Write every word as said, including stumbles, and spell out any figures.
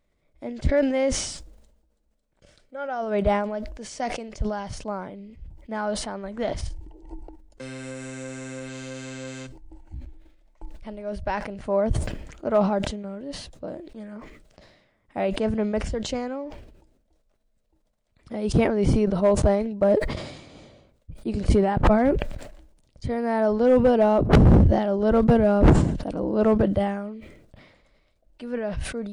And turn this not all the way down, like the second to last line. Now it'll sound like this. Kind of goes back and forth. A little hard to notice, but you know. Alright, give it a mixer channel. Now you can't really see the whole thing, but you can see that part. Turn that a little bit up, that a little bit up, that a little bit down. Give it a fruity